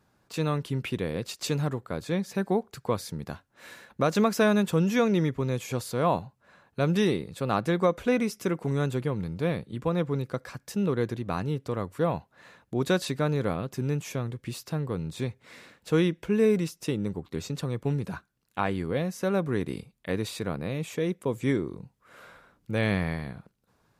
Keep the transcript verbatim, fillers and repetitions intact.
찐원 김필의 지친 하루까지 세 곡 듣고 왔습니다. 마지막 사연은 전주영 님이 보내주셨어요. 람디, 전 아들과 플레이리스트를 공유한 적이 없는데 이번에 보니까 같은 노래들이 많이 있더라고요. 모자지간이라 듣는 취향도 비슷한 건지 저희 플레이리스트에 있는 곡들 신청해 봅니다. 아이유의 Celebrity, 에드시런의 Shape of You. 네,